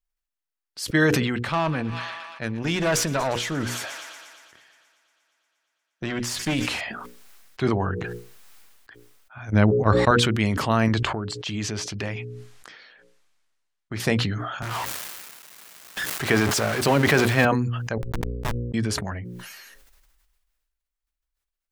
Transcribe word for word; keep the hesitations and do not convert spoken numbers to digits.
Spirit, that you would come and, and lead us into all truth, that you would speak through the word, and that our hearts would be inclined towards Jesus today. We thank you, uh, because it's uh, it's only because of him that we you this morning.